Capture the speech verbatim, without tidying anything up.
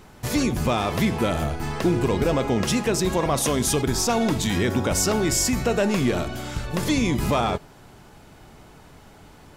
Viva a Vida! Um programa com dicas e informações sobre saúde, educação e cidadania. Viva!